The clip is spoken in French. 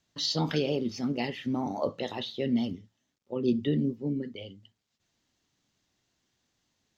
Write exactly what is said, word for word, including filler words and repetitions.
sans réels engagements opérationnels pour les deux nouveaux modèles.